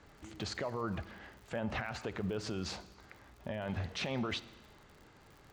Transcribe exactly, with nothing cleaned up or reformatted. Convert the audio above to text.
discovered fantastic abysses and chambers